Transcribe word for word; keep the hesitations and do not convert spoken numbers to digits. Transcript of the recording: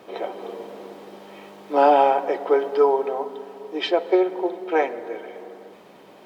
Ma è quel dono di saper comprendere